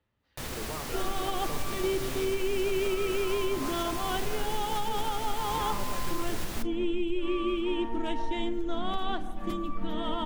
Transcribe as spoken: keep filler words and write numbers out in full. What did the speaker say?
Прощай, Настенька,